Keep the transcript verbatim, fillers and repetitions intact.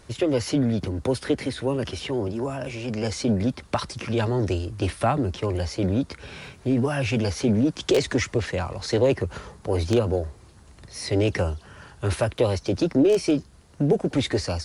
Question de la cellulite. On me pose très très souvent la question, on me dit voilà, j'ai de la cellulite, particulièrement des, des femmes qui ont de la cellulite. Ils disent voilà, j'ai de la cellulite, qu'est-ce que je peux faire? Alors c'est vrai que pour se dire bon, ce n'est qu'un un facteur esthétique, mais c'est beaucoup plus que ça.